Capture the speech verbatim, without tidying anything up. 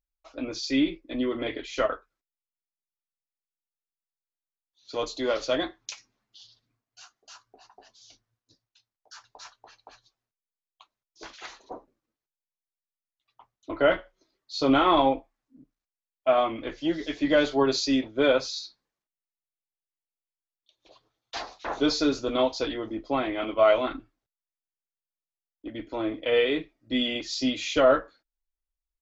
and the C, and you would make it sharp. So let's do that a second. Okay, so now um, if you if you guys were to see this, this is the notes that you would be playing on the violin. You'd be playing A, B, C sharp,